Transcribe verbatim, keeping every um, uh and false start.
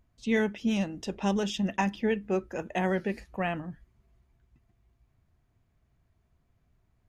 European to publish an accurate book of Arabic grammar.